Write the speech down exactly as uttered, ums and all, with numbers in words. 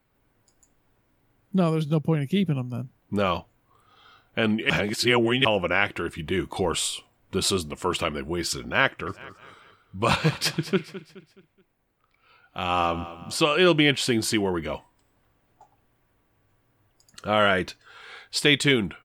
No, there's no point in keeping him then. No. And I can see we need all of an actor if you do. Of course, this isn't the first time they've wasted an actor. But um, so it'll be interesting to see where we go. All right. Stay tuned